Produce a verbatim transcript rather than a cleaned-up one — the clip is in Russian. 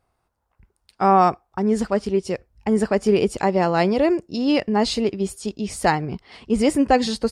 э, они захватили эти, они захватили эти авиалайнеры и начали вести их сами. Известно также, что